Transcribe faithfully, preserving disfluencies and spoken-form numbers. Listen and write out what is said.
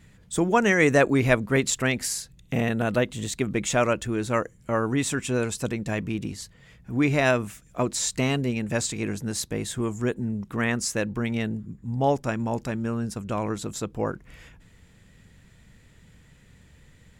So one area that we have great strengths, and I'd like to just give a big shout out to, is our, our researchers that are studying diabetes. We have outstanding investigators in this space who have written grants that bring in multi, multi millions of dollars of support.